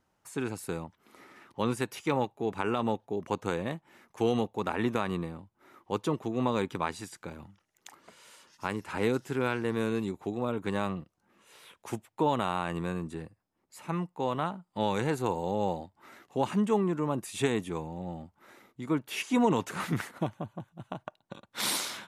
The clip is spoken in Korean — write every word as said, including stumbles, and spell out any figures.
박스를 샀어요. 어느새 튀겨 먹고 발라 먹고 버터에 구워 먹고 난리도 아니네요. 어쩜 고구마가 이렇게 맛있을까요? 아니 다이어트를 하려면은 이 고구마를 그냥 굽거나 아니면 이제 삶거나 어 해서 그거 한 종류로만 드셔야죠. 이걸 튀기면 어떡합니까?